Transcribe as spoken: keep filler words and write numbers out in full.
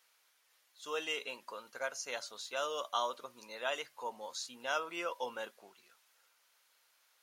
Suele encontrarse asociado a otros minerales como cinabrio o mercurio.